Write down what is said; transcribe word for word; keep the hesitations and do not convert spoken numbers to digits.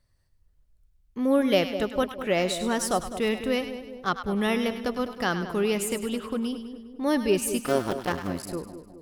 মোৰ লেপটপত ক্ৰেশ্ব হোৱা ছফ্টৱেৰটোৱে আপোনাৰ লেপটপত কাম কৰি আছে বুলি শুনি মই বেছিকৈ হতাশ হৈছোঁ।